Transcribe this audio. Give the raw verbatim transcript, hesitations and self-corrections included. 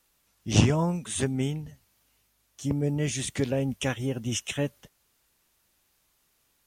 Jiang Zemin, qui menait jusque-là une carrière discrète.